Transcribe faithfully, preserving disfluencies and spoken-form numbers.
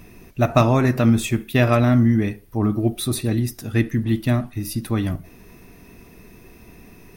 La parole est à Monsieur Pierre-Alain Muet, pour le groupe socialiste, républicain et citoyen.